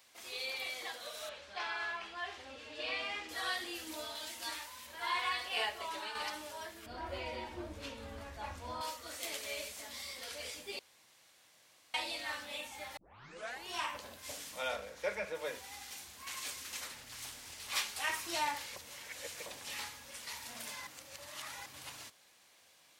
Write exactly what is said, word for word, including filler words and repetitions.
Ahora, acérquense pues. Gracias.